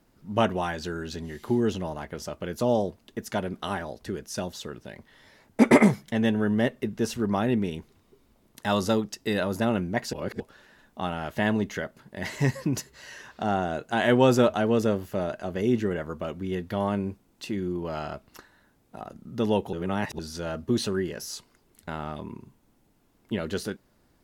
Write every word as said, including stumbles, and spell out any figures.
Budweisers and your Coors and all that kind of stuff, but it's all, it's got an aisle to itself sort of thing. And then rem- it, this reminded me, I was out, I was down in Mexico on a family trip, and uh, I was a, I was of uh, of age or whatever, but we had gone to uh, uh, the local, you know, it was uh, Bucerias, um, you know, just a